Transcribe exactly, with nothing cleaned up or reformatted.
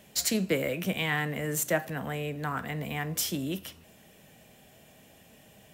It's too big and is definitely not an antique.